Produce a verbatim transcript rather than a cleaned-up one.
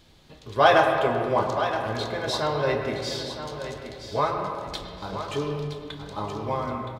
Right after one, I'm just gonna sound like this. One, and two, and one.